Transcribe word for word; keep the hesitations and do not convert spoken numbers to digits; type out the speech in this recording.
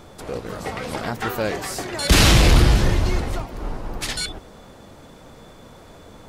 Builder. After Effects.